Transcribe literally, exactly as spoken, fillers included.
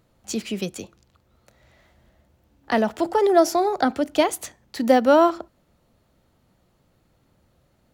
Tif Q V T. Alors pourquoi nous lançons un podcast ? Tout d'abord,